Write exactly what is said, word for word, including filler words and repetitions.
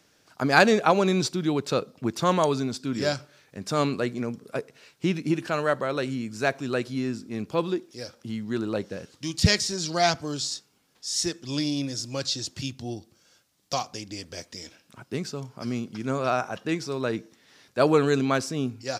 I mean, I didn't. I went in the studio with Tuck. With Tom, I was in the studio. Yeah. And Tom, like, you know, I, he he the kind of rapper I like. He exactly like he is in public. Yeah. He really like that. Do Texas rappers sip lean as much as people thought they did back then? I think so. I mean, you know, I, I think so. Like, that wasn't really my scene. Yeah.